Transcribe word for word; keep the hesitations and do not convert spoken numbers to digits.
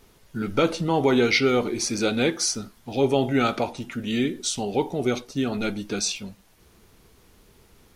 Le bâtiment voyageurs et ses annexes, revendus à un particulier, sont reconvertis en habitation.